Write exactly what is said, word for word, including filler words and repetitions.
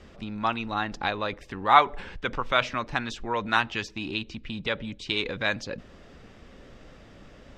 the money lines I like throughout the professional tennis world, not just the A T P W T A events.